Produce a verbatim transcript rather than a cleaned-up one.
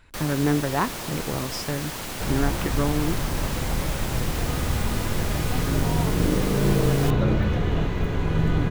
I remember that quite well, sir, interrupted Roland.